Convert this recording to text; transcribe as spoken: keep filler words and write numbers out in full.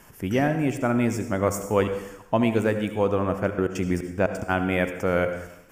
figyelni, és utána nézzük meg azt, hogy amíg az egyik oldalon a felelősségbizonyításnál miért